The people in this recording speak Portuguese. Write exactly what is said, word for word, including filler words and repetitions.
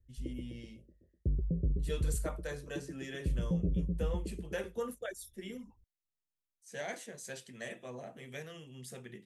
de, de outras capitais brasileiras, não. Então, tipo, deve, quando faz frio, você acha? Você acha que neva lá? No inverno eu não, não saberia.